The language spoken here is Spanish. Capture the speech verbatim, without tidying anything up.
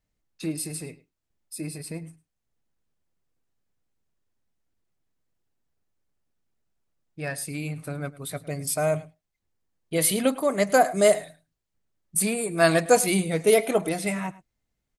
Sí, sí, sí. Sí, sí, sí. Y así, entonces me puse a pensar. Y así, loco, neta, me... Sí, la neta sí. Ahorita ya que lo pienso, ya.